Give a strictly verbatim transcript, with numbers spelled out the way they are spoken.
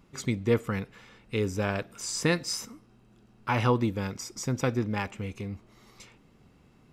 makes me different is that since I held events, since I did matchmaking,